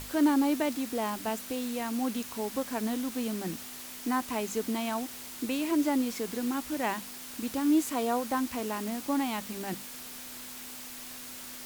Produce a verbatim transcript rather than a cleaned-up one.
खोनानाय बादिब्ला वाजपेयीया म'दीखौ बोखारनो लुगैयोमोन, नाथाय जोबनायाव बे हान्जानि सोद्रोमाफोरा बिथांनि सायाव दांथाइ लानो गनायाखैमोन।